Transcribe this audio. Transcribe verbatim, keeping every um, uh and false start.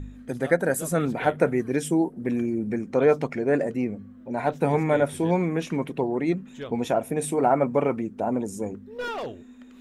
الدكاترة أساسا حتى بيدرسوا بال... بالطريقة التقليدية القديمة، يعني حتى هم نفسهم مش متطورين ومش عارفين السوق العمل بره بيتعامل إزاي.